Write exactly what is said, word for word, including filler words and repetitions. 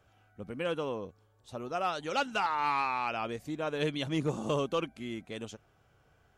Lo primero de todo, saludar a Yolanda, la vecina de mi amigo Torqui, que nos